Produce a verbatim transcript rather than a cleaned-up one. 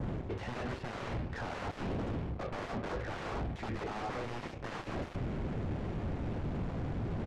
It had a sound cut off, a bumper cut off to the operating